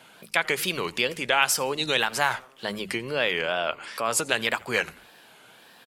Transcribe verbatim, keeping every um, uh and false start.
Các cái phim nổi tiếng thì đa số những người làm ra là những cái người uh, có rất là nhiều đặc quyền.